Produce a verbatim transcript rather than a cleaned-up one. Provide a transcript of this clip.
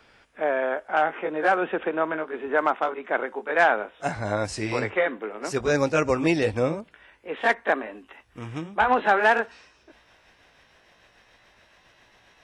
eh, ha generado ese fenómeno que se llama fábricas recuperadas. Ajá, sí. Por ejemplo, ¿no? Se puede encontrar por miles, ¿no? Exactamente. Uh-huh. Vamos a hablar